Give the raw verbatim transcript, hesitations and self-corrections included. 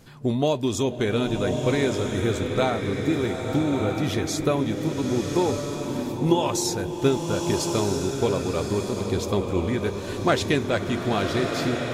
O modus operandi da empresa, de resultado, de leitura, de gestão, de tudo mudou. Nossa, é tanta questão do colaborador, tanta questão para o líder, mas quem está aqui com a gente